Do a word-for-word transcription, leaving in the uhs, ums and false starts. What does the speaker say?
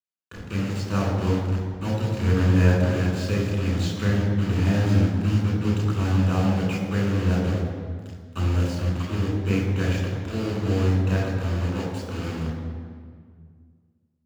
Against our rope, not a clear ladder and safety and strength to the hands and feet would climb down the trail ladder, unless some cruel bait dashed a poor boy dead down the ropes below.